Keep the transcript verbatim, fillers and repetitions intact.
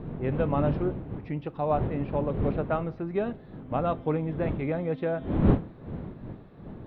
Endi mana shu uchinchi qavatni inshaalloh ko'rsatamiz sizga. Mana qo'lingizdan kelgangacha